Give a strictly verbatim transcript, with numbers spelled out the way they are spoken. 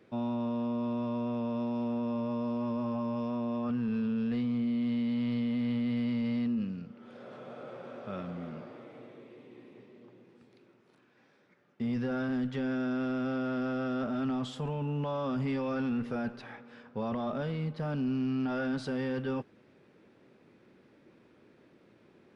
إذا جاء نصر الله والفتح ورأيت الناس يدخلون